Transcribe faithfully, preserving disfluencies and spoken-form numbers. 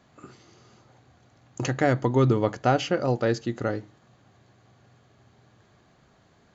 какая погода в акташе алтайский край